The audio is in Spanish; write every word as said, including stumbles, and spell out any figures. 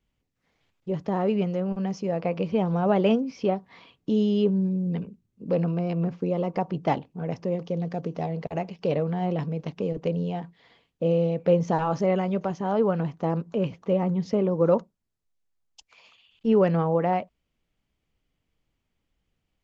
Yo estaba viviendo en una ciudad acá que se llama Valencia y mm, bueno, me, me fui a la capital. Ahora estoy aquí en la capital, en Caracas, que era una de las metas que yo tenía eh, pensado hacer el año pasado y bueno, esta- este año se logró. Y bueno, ahora